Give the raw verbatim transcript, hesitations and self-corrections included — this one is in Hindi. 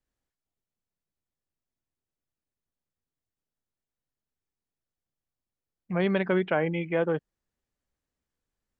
वही मैंने कभी ट्राई नहीं किया तो।